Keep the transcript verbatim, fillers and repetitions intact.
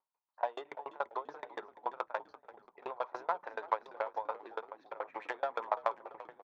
Aí ele contra dois zagueiros, contra trás. Ele não vai fazer nada, ele vai segurar a bola, ele vai esperar o time chegar, vai matar o time chegar.